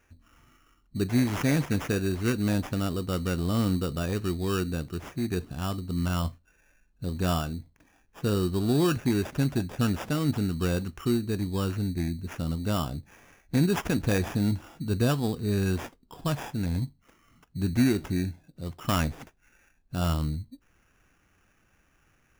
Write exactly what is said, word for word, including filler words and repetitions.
But Jesus answered and said, It is written, man shall not live by bread alone, but by every word that proceedeth out of the mouth of God. So the Lord here is tempted to turn stones into bread to prove that he was indeed the Son of God. In this temptation, the devil is questioning the deity of Christ. Um,